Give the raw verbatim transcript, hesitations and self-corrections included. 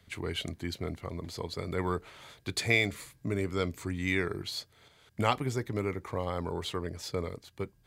situation these men found themselves in. They were detained, many of them, for years, not because they committed a crime or were serving a sentence, but